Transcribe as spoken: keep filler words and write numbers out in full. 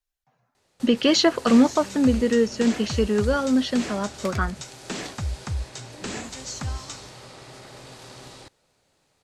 Бекешев Ормуковдун билдирүүсүн текшерүүгө алынышын талап кылган.